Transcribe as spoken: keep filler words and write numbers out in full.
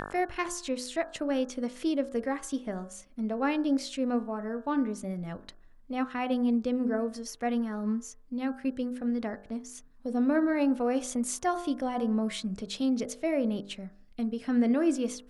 Fair pastures stretch away to the feet of the grassy hills, and a winding stream of water wanders in and out, now hiding in dim groves of spreading elms, now creeping from the darkness, with a murmuring voice and stealthy gliding motion to change its very nature, and become the noisiest